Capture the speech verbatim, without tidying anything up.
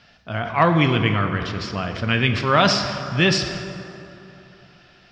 Uh, are we living our richest life? And I think for us, this